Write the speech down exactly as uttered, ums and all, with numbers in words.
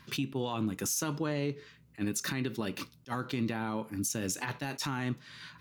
people on like a subway, and it's kind of like darkened out and says, at that time,